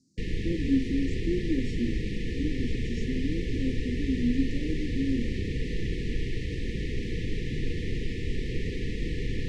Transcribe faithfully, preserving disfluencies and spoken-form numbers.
Quindi si studia sì, quindi successivamente la potente militare di